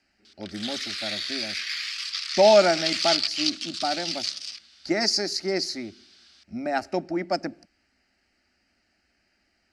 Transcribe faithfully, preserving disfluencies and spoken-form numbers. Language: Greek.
ο δημόσιος χαρακτήρας, τώρα να υπάρξει η παρέμβαση και σε σχέση με αυτό που είπατε